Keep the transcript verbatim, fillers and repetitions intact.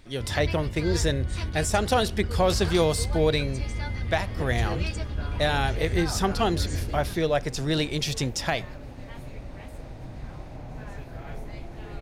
Your take on things, and, and sometimes because of your sporting background, uh, it, it, sometimes I feel like it's a really interesting take.